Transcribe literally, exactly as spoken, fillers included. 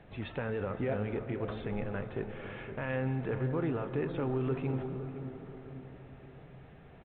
You stand it up, yeah. You know, you get people to sing it and act it, and everybody loved it. So we're looking